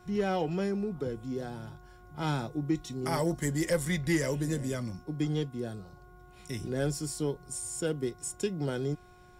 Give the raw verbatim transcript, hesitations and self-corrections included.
bia o man mu ba bia ah obetumi ah wo pe bi every day ah obenya bia no obenya bia no nanso so sebe stigma ni